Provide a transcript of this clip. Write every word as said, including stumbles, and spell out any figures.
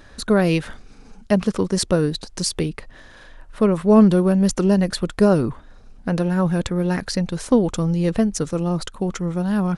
was grave, and little disposed to speak, full of wonder when Mister Lennox would go, and allow her to relax into thought on the events of the last quarter of an hour.